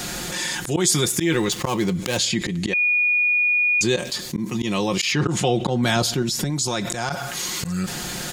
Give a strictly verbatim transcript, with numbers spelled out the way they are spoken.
Voice of the theater was probably the best you could get. It, you know, a lot of Shure Vocal Masters, things like that.